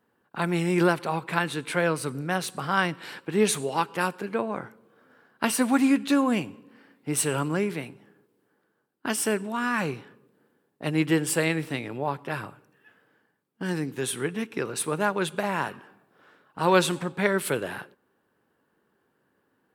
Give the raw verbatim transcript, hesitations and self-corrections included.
I mean, he left all kinds of trails of mess behind, but he just walked out the door. I said, what are you doing? He said, I'm leaving. I said, why? And he didn't say anything and walked out. I think this is ridiculous. Well, that was bad. I wasn't prepared for that.